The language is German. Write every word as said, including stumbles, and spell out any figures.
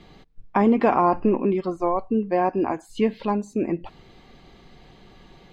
Einige Arten und ihre Sorten werden als Zierpflanzen in